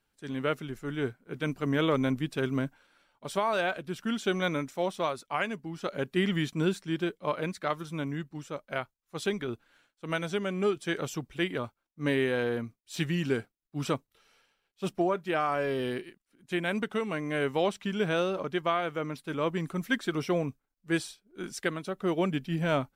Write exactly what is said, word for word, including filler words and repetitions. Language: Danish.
til i hvert fald ifølge den premierløjtnant, vi talte med. Og svaret er, at det skyldes simpelthen, at forsvarets egne busser er delvist nedslidte, og anskaffelsen af nye busser er forsinket. Så man er simpelthen nødt til at supplere med øh, civile busser. Så spurgte jeg øh, til en anden bekymring, øh, vores kilde havde, og det var, hvad man stiller op i en konfliktsituation. Hvis, øh, skal man så køre rundt i de her